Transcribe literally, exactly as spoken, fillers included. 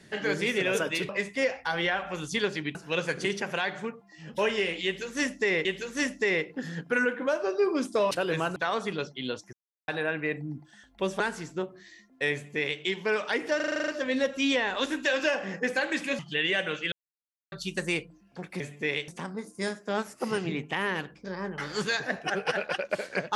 Entonces, sí, de los, de, es que había, pues sí, los invitados por salchicha Frankfurt. Oye, y entonces, este, y entonces, este, pero lo que más, más me gustó, Dale, los invitados y los, y los que eran bien, pues, Francis, ¿no? Este, y pero ahí está también la tía. O sea, te, o sea están mezclados hitlerianos y la conchita así, porque este, están vestidos todos como militar, qué raro. O sea,